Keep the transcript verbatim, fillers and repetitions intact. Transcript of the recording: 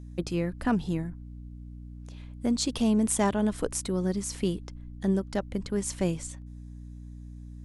My dear, come here." Then she came and sat on a footstool at his feet and looked up into his face.